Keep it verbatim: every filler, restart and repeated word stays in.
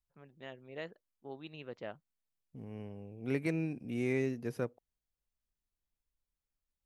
समझ में यार, मेरा वो भी नहीं बचा। हम्म लेकिन ये जैसे